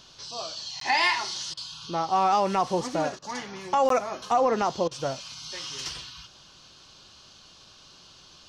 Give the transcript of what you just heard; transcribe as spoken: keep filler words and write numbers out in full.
Fuck. Nah, I, I would not post that. I would I would have not posted that. Thank you.